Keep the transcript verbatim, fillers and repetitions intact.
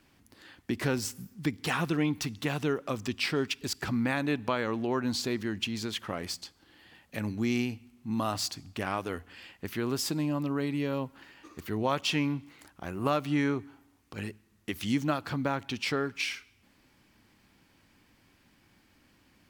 Because the gathering together of the church is commanded by our Lord and Savior, Jesus Christ. And we must gather. If you're listening on the radio, if you're watching, I love you. But if you've not come back to church,